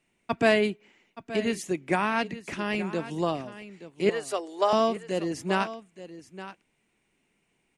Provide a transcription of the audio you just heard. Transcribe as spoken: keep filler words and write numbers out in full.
Agape, it is the God kind of love. It is a love that is not